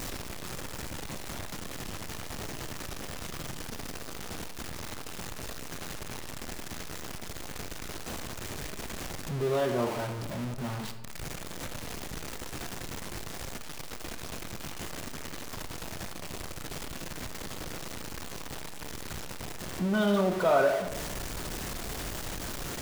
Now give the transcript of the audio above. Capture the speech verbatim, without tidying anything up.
Bem legal, cara, é muito massa. Não, cara.